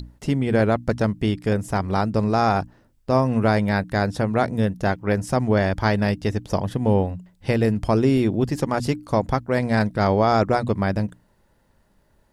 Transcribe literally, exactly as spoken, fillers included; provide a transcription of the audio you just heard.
ที่มีรายรับประจำปีเกินสามล้านดอลลาร์ต้องรายงานการชำระเงินจากแรนซัมแวร์ภายในเจ็ดสิบสองชั่วโมงเฮเลนพอลลี่วุฒิสมาชิกของพรรคแรงงานกล่าวว่าร่างกฎหมายดัง